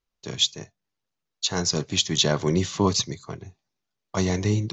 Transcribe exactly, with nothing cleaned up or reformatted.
داشته. چند سال پیش تو جوونی فوت میکنه. آینده این